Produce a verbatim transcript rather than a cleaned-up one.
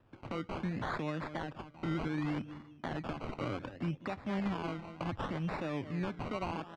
potent source that's usually digested. You definitely have options, so look for that.